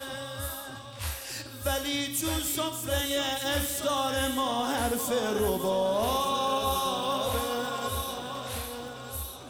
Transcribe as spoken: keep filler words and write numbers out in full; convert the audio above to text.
ولی چون سفره افطار ما حرف ربابه.